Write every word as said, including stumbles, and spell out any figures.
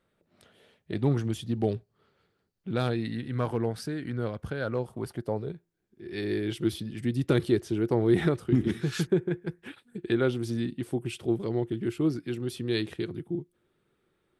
Et donc, je me suis dit, bon, là, il, il m'a relancé une heure après, alors, où est-ce que t'en es? Et je, me suis, je lui ai dit, t'inquiète, je vais t'envoyer un truc. Et là, je me suis dit, il faut que je trouve vraiment quelque chose. Et je me suis mis à écrire, du coup.